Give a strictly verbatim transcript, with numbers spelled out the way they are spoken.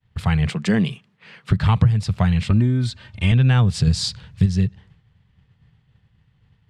financial journey. For comprehensive financial news and analysis, visit